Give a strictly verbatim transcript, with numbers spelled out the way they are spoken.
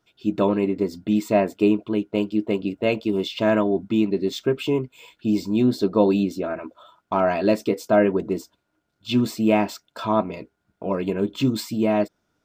He donated this beast-ass gameplay. Thank you, thank you, thank you. His channel will be in the description. He's new, so go easy on him. Alright, let's get started with this juicy-ass comment. Or, you know, juicy-ass